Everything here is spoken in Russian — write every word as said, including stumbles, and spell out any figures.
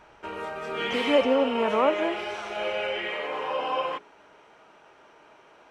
Ты дарил мне розы?